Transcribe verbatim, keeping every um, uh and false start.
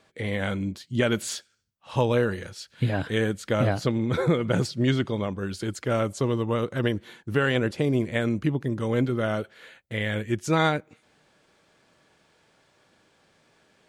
and yet it's hilarious. Yeah. It's got yeah. some of the best musical numbers. It's got some of the, I mean, very entertaining, and people can go into that, and it's not,